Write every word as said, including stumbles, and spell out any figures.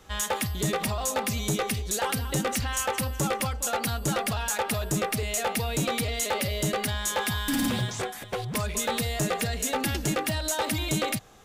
ये भौजी लालटेन छाप पर बटन दबा क जीते बइए ना पहिले जहिना